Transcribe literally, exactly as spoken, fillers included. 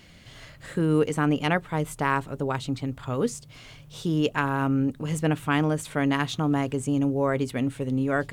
who is on the enterprise staff of the Washington Post. He um, has been a finalist for a National Magazine Award. He's written for The New Yorker,